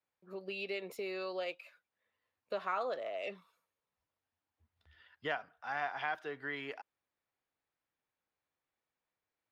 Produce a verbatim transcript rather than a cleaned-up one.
lead into like the holiday. Yeah, I have to agree.